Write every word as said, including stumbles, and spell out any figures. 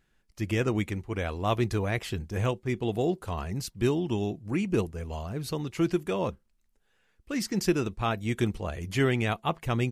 Together we can put our love into action to help people of all kinds build or rebuild their lives on the truth of God. Please consider the part you can play during our upcoming